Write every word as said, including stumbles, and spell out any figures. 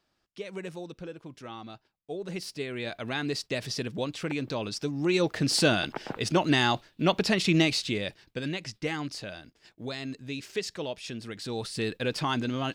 Get rid of all the political drama, all the hysteria around this deficit of one trillion dollars. The real concern is not now, not potentially next year, but the next downturn when the fiscal options are exhausted at a time that